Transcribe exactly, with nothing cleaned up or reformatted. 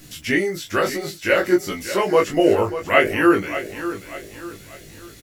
jeans, dresses, jackets, and so much more right here in the